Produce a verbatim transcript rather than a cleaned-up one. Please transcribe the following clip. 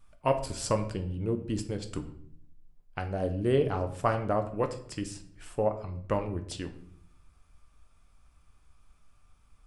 up to something you know business to, and I lay I'll find out what it is before I'm done with you.